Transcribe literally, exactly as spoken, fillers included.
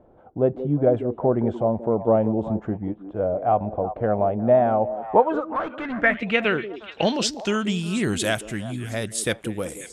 led to you guys recording a song for a Brian Wilson tribute uh, album called Caroline Now. What was it like getting back together almost thirty years after you had stepped away?